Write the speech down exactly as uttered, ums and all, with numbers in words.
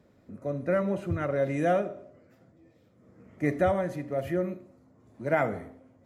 encontramos una realidad que estaba en situación grave.